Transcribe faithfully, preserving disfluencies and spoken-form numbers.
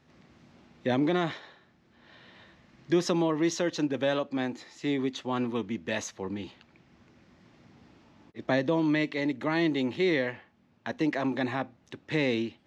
Yeah, I'm gonna do some more research and development, see which one will be best for me. If I don't make any grinding here, I think I'm gonna have to pay